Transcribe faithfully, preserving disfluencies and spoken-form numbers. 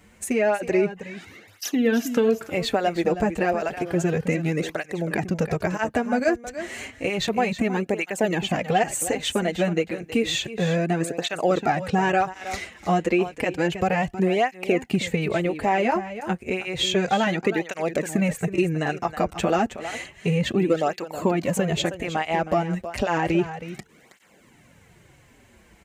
Szia, Adri! Sziasztok! És velem Vidó Petrával, aki közelőtén önismereti munkát tutatok a hátam mögött, és a mai témánk pedig az anyaság lesz, és van egy vendégünk is, nevezetesen Orbán Klára, Adri kedves barátnője, két kisfiú anyukája, és a lányok együtt tanultak színésznek, innen a kapcsolat, és úgy gondoltuk, hogy az anyaság témájában Klári